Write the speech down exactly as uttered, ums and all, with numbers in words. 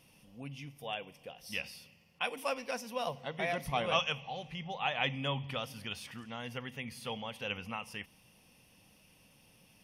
would you fly with Gus? Yes. I would fly with Gus as well. I'd be a good pilot. Uh, of all people, I, I know Gus is going to scrutinize everything so much that if it's not safe